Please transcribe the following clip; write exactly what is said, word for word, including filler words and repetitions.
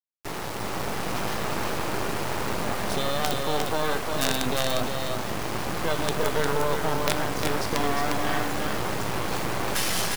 So I pull apart and uh, got like a big roll component, see what's going on here.